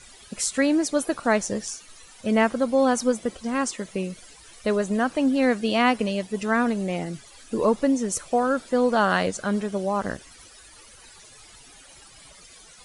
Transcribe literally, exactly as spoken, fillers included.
Extreme as was the crisis, inevitable as was the catastrophe, there was nothing here of the agony of the drowning man who opens his horror-filled eyes under the water.